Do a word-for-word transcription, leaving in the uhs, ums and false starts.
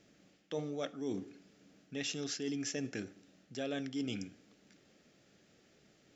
Tong Watt Road, National Sailing Centre, Jalan Geneng.